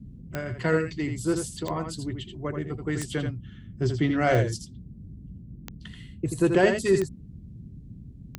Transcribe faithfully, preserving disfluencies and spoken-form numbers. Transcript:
uh, currently exists to answer which whatever question has been raised. If the data is